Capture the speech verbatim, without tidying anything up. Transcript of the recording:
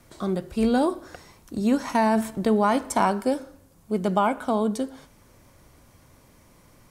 On the pillow you have the white tag with the barcode.